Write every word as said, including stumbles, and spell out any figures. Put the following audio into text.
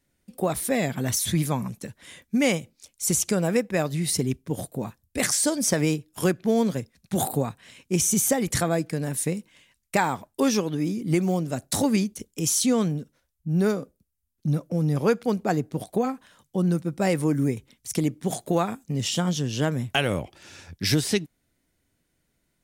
Quoi faire la suivante? Mais c'est ce qu'on avait perdu, c'est les pourquoi. Personne ne savait répondre pourquoi. Et c'est ça le travail qu'on a fait, car aujourd'hui, le monde va trop vite et si on ne, ne, on ne répond pas les pourquoi, on ne peut pas évoluer. Parce que les pourquoi ne changent jamais. Alors, je sais que